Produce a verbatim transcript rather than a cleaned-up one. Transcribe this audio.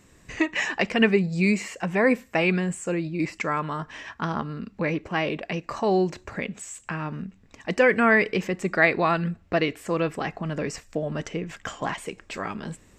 a kind of a youth, a very famous sort of youth drama um, where he played a cold prince. Um, I don't know if it's a great one, but it's sort of like one of those formative classic dramas.